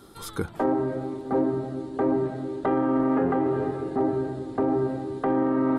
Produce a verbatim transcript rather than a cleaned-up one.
Пускай.